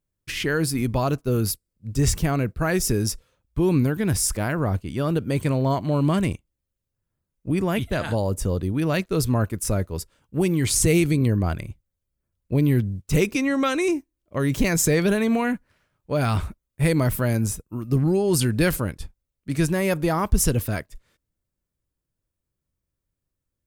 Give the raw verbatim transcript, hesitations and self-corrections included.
shares that you bought at those discounted prices, boom, they're going to skyrocket. You'll end up making a lot more money. We like yeah. that volatility. We like those market cycles when you're saving your money. When you're taking your money or you can't save it anymore, well, hey, my friends, the rules are different because now you have the opposite effect.